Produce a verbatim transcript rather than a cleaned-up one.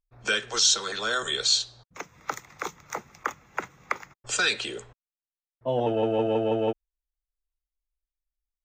That was so hilarious. Thank you. Oh, whoa, whoa, whoa, whoa, whoa.